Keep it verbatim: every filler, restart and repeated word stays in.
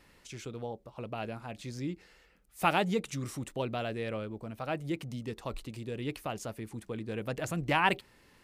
چی شده و حالا بعدا هر چیزی فقط یک جور فوتبال بلده ارائه بکنه، فقط یک دید تاکتیکی داره، یک فلسفه فوتبالی داره و اصلا درک